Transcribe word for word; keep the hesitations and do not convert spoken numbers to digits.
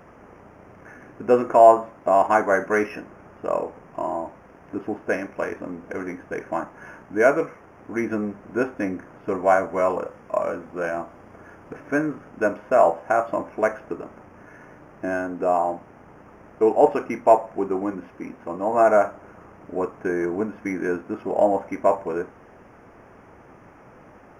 It doesn't cause uh, high vibration, so uh, this will stay in place and everything stay fine. The other reason this thing survived well is uh, the fins themselves have some flex to them, and um, it will also keep up with the wind speed. So no matter what the wind speed is, this will almost keep up with it.